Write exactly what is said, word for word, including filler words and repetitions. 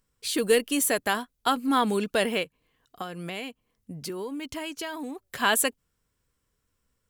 sugar کی سطح اب معمول پر ہے اور میں جو مٹھائی چاہوں کھا سکتا